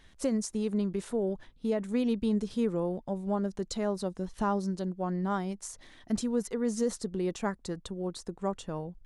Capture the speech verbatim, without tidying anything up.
Since the evening before, he had really been the hero of one of the tales of the Thousand and One Nights, and he was irresistibly attracted towards the grotto.